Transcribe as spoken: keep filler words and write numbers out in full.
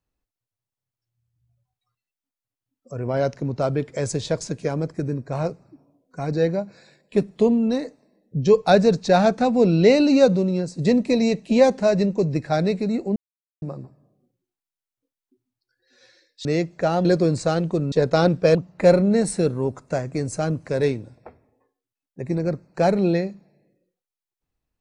और रिवायात के मुताबिक ऐसे शख्स क़यामत के दिन कहा कहा जाएगा कि तुमने जो अजर चाहा था वो ले लिया दुनिया से, जिनके लिए किया था, जिनको दिखाने के लिए उनसे मांगो। नेक काम ले तो इंसान को शैतान पैदा करने से रोकता है कि इंसान करे ही ना, लेकिन अगर कर ले